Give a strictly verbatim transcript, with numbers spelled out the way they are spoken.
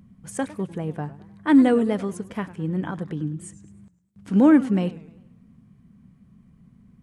subtle flavour, and lower levels of caffeine than other beans. For more information,